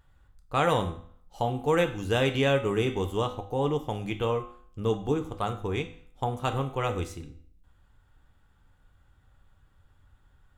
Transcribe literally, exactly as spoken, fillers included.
কাৰণ শংকৰে বুজাই দিয়াৰ দৰেই বজোৱা সকলো সংগীতৰ নব্বৈ শতাংশই সংসাধন কৰা হৈছিল।